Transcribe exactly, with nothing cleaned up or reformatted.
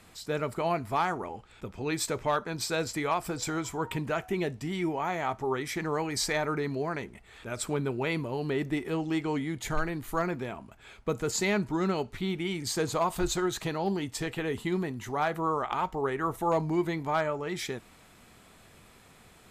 that have gone viral. The police department says the officers were conducting a D U I operation early Saturday morning. That's when the Waymo made the illegal U-turn in front of them. But the San Bruno P D says officers can only ticket a human driver or operator for a moving violation.